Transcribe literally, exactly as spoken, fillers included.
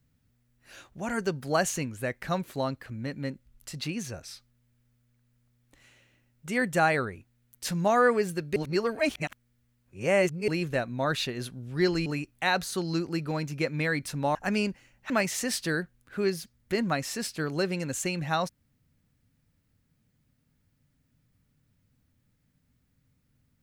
What are the blessings that come from commitment to Jesus? Dear Diary, tomorrow is the big Miller Wake. Yes, I believe that Marcia is really, absolutely going to get married tomorrow. I mean, my sister, who has been my sister, living in the same house.